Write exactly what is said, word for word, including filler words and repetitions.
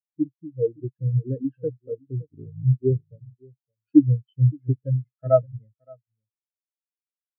Kurczywał wykonale i szeptał bezbrudnym głosem, krzywiąc się przy tym radnie.